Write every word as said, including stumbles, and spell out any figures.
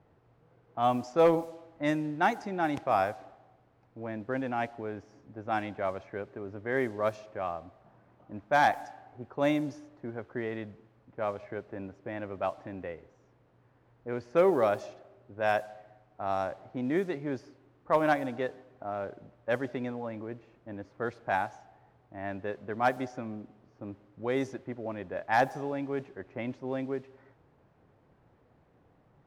Um, so in nineteen ninety-five, when Brendan Eich was designing JavaScript, it was a very rushed job. In fact, he claims to have created JavaScript in the span of about ten days. It was so rushed that uh, he knew that he was probably not going to get uh, everything in the language in his first pass, and that there might be some, some ways that people wanted to add to the language or change the language.